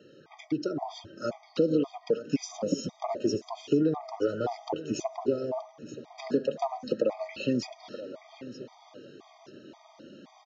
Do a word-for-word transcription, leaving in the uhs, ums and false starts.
Invitamos a todos los deportistas que se postulen a la más deportista del Departamento para la Agencia para la Ciencia.